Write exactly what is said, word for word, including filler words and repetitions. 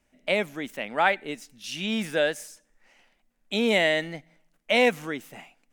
everything, right? It's Jesus in everything.